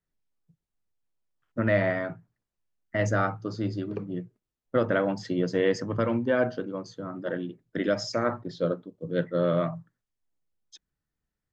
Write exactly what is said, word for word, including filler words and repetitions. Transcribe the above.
Non è esatto, sì, sì, quindi però te la consiglio, se, se vuoi fare un viaggio ti consiglio di andare lì, per rilassarti e soprattutto per, eh,